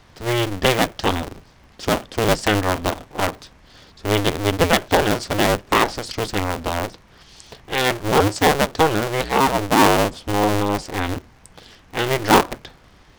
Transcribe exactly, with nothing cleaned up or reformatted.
we dig a tunnel through, through the center of the earth. So we dig, we dig a tunnel so that it passes through the center of the earth. And at one side of the tunnel we have a ball of small mass m, and we drop it.